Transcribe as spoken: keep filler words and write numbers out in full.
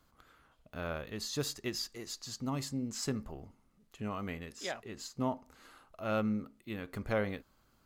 Uh, it's just it's it's just nice and simple. Do you know what I mean? It's yeah. it's not um, you know comparing it